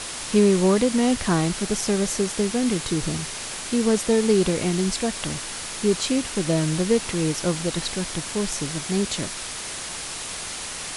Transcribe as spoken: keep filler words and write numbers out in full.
He rewarded mankind for the services they rendered to him. He was their leader and instructor. He achieved for them the victories over the destructive forces of nature.